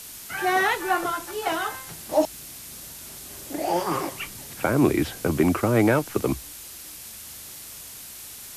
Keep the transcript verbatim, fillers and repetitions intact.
Claire, Grandma's here. Oh. Families have been crying out for them.